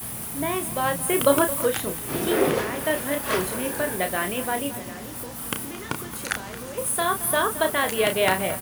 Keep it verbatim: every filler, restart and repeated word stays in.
मैं इस बात से बहुत खुश हूँ कि किराए का घर खोजने पर लगाने वाली दलाली को बिना कुछ छुपाए हुए साफ साफ बता दिया गया है।